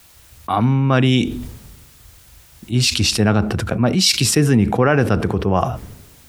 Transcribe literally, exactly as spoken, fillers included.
あんまり意識してなかったとか、まあ、意識せずに来られたってことは